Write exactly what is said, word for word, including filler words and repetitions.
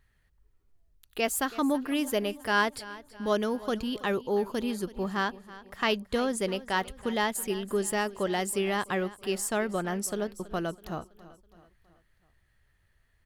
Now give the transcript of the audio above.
কেঁচা সামগ্ৰী যেনে কাঠ, বনৌষধি আৰু ঔষধি জোপোহা, খাদ্য যেনে কাঠফুলা, চিলগোজা, ক'লা জিৰা আৰু কেশৰ বনাঞ্চলত উপলব্ধ।